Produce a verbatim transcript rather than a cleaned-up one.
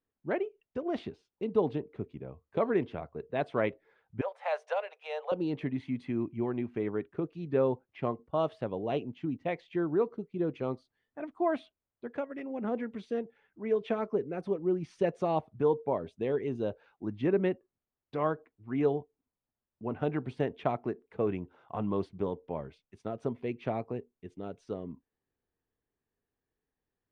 Ready? Delicious, indulgent cookie dough covered in chocolate. That's right. Built has done it again. Let me introduce you to your new favorite. Cookie dough chunk puffs have a light and chewy texture, real cookie dough chunks. And of course, they're covered in one hundred percent real chocolate. And that's what really sets off Built bars. There is a legitimate, dark, real one hundred percent chocolate coating on most Built bars. It's not some fake chocolate. It's not some